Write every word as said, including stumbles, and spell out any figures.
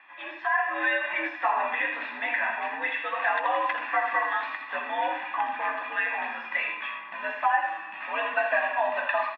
Inside will install a Bluetooth microphone which will allow the performers to move comfortably on the stage. The size will depend on the cost.